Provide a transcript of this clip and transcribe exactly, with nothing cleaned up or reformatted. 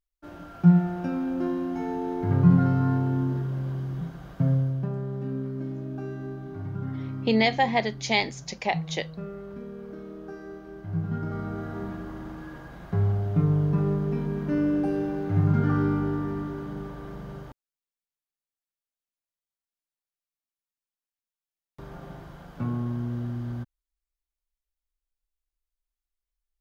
He never had a chance to catch it.